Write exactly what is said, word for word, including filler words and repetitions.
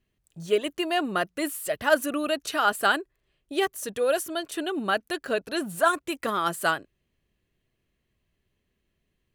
ییٚلہ تہ مےٚ مدتٕچ سیٹھاہ ضروٗرت چھےٚ آسان، یتھ سٹورس منٛز چھنہٕ مدتہٕ خٲطرٕ زانٛہہ تہ کانٛہہ آسان۔